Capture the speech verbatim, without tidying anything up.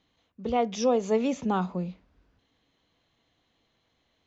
блядь джой завис нахуй